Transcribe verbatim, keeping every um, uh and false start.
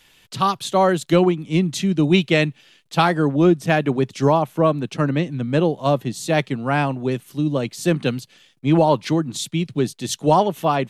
top stars going into the weekend. Tiger Woods had to withdraw from the tournament in the middle of his second round with flu-like symptoms. Meanwhile, Jordan Spieth was disqualified